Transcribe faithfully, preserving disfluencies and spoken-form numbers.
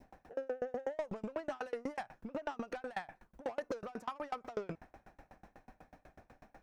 โอ้เหมือนมึงไม่นอนเลยเฮียมึงก็นอนเหมือนกันแหละกูบอกให้ตื่นตอนเช้าก็พยายามตื่น